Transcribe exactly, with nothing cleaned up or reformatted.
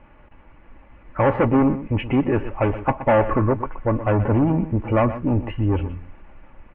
Außerdem entsteht es als Abbauprodukt von Aldrin in Pflanzen und Tieren.